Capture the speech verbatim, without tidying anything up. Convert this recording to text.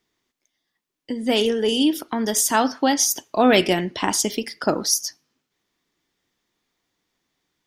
They live on the southwest Oregon Pacific Coast.